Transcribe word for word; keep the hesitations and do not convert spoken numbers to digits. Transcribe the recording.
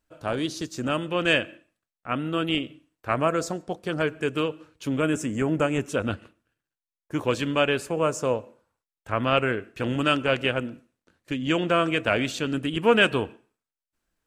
다윗이 지난번에 암논이 다말을 성폭행할 때도 중간에서 이용당했잖아. 그 거짓말에 속아서 다말을 병문안 가게 한 그 이용당한 게 다윗이었는데 이번에도